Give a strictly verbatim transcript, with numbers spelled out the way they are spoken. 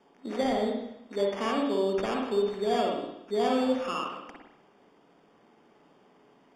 Then the tango jumped very, very high.